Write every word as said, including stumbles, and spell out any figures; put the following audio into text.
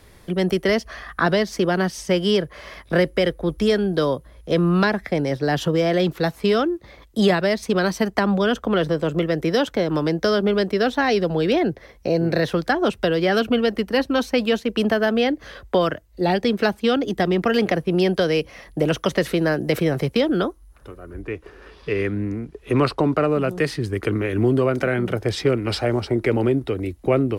dos mil veintitrés, a ver si van a seguir repercutiendo en márgenes la subida de la inflación y a ver si van a ser tan buenos como los de dos mil veintidós, que de momento dos mil veintidós ha ido muy bien en resultados, pero ya dos mil veintitrés no sé yo si pinta también por la alta inflación y también por el encarecimiento de, de los costes finan- de financiación, ¿no? Totalmente. Eh, hemos comprado la tesis de que el mundo va a entrar en recesión, no sabemos en qué momento ni cuándo